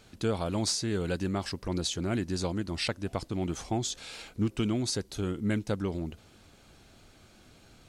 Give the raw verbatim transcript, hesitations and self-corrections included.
Twitter a lancé la démarche au plan national et désormais dans chaque département de France, nous tenons cette même table ronde.